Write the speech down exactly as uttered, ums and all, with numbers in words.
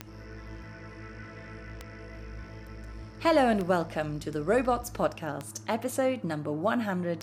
Hello and welcome to the Robots Podcast, episode number one hundred